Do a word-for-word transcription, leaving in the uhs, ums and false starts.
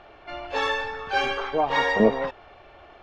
Cross.